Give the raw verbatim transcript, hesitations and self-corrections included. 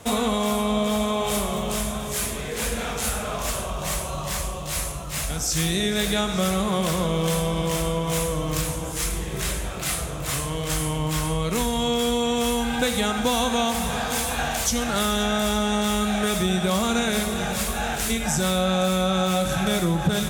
مسیح پیغمبران روم بگم بابا چون عمه بیداره این زخم رو پل